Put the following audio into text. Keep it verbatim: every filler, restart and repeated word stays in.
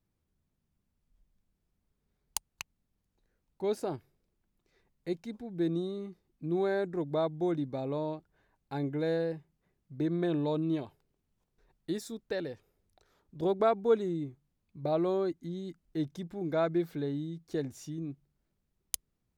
Kosa ekipu beni nue drogba boli balor anglais be men lornia. Isu tele drogba boli balor i ekipu nga be fleyi Chelsea.